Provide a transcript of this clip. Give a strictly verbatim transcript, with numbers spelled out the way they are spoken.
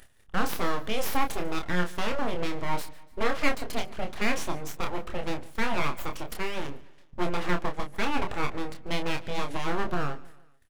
Also, be certain that our family members know how to take precautions that would prevent fire at such a time, when the help of the fire department may not be available.